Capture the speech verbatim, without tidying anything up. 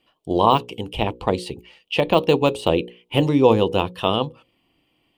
Lock and cap pricing. Check out their website, henry oil dot com,